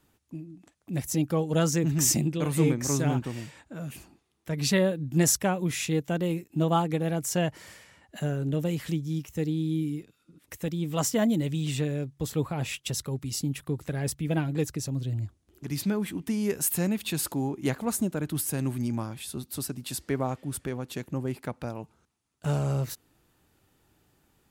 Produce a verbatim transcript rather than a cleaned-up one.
nechci nikoho urazit, mm-hmm. Xindl rozumím, X. Rozumím a, tomu. Takže dneska už je tady nová generace nových lidí, který, který vlastně ani neví, že posloucháš českou písničku, která je zpívaná anglicky samozřejmě. Když jsme už u té scény v Česku, jak vlastně tady tu scénu vnímáš, co, co se týče zpěváků, zpěvaček, nových kapel? Uh,